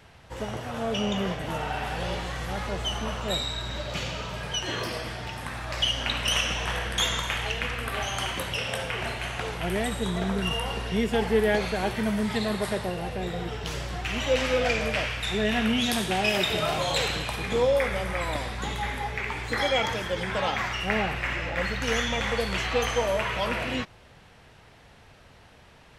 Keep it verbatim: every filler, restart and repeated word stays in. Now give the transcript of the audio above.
ಅದೇ ಮುಂದಿನ ನೀ ಸರ್ಜರಿ ಆಗುತ್ತೆ ಆಕಿನ ಮುಂಚೆ ನೋಡ್ಬೇಕಾಯ್ತವ ಆಟ ಅಲ್ಲ ಏನೋ ನೀಗೇನೋ ಗಾಯ ಆಯ್ತು ಇದು ನಾನು ಕ್ರಿಕೆಟ್ ಆಡ್ತಾ ಇದ್ದೆ ನಂತರ ಹಾಂ ಒಂದ್ಸತಿ ಏನು ಮಾಡ್ಬಿಟ್ಟೆ ಮಿಸ್ಟೇಕು ಕಾಂಕ್ರೀಟ್